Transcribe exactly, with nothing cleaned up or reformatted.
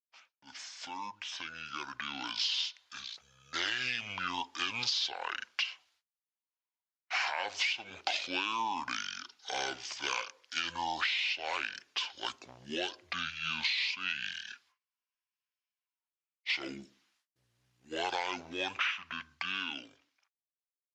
The third thing you gotta do is, is name your insight. Have some clarity of that inner sight. Like, what do you see? So, what I want you to do